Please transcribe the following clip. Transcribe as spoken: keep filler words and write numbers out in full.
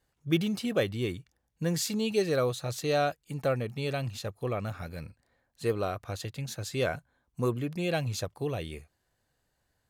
बिदिन्थि बायदियै, नोंसिनि गेजेराव सासेआ इन्टारनेटनि रां हिसाबखौ लानो हागोन, जेब्ला फारसेथिं सासेआ मोब्लिबनि रां हिसाबखौ लायो।